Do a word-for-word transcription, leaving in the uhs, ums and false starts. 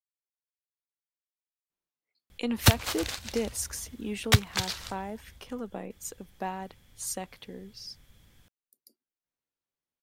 Infected disks usually have five kilobytes of bad sectors.